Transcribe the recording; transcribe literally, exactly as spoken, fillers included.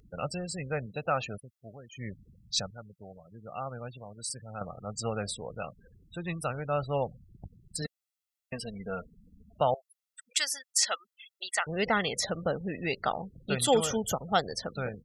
然后这件事情在你在大学的时候不会去想太多嘛，就觉得啊没关系嘛，我就试看看嘛，然后之后再说这样。所以你长越大的时候，这变成你的包，就是成你长越大，你的成本会越高，你做出转换的成本。对，